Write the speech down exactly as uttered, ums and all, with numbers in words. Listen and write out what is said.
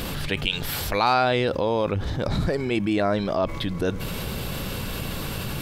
freaking fly, or maybe I'm up to the